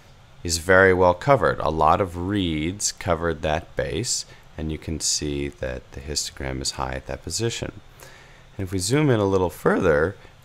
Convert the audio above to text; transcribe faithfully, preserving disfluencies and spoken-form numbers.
is very well covered. A lot of reeds covered that base, and you can see that the histogram is high at that position. And if we zoom in a little further,